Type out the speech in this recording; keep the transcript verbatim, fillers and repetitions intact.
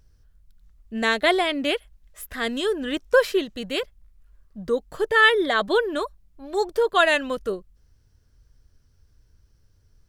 নাগাল্যান্ডের স্থানীয় নৃত্যশিল্পীদের দক্ষতা আর লাবণ্য মুগ্ধ করার মতো।